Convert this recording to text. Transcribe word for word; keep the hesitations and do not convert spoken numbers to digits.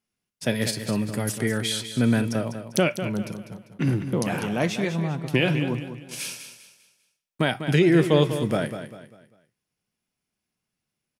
Zijn eerste film met Guy Pearce, Memento. Ja, Memento. Mm. Ja, ja, een lijstje weer gaan maken. Ja. Maar ja, drie uur vlogen voorbij.